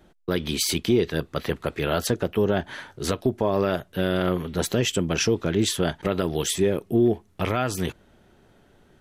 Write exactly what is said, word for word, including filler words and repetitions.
логистики. Это потребкооперация, которая закупала э, достаточно большое количество продовольствия у разных